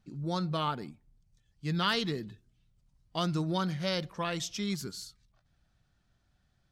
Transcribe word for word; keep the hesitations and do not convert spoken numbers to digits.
one body, united under one head, Christ Jesus.